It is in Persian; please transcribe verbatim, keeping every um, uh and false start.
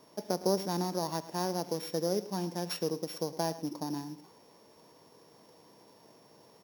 و باز زنان راحت‌تر و با صدای پایین‌تر شروع به صحبت می‌کنند.